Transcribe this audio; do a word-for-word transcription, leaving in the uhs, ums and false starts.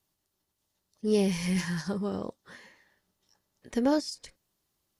Yeah, well, the most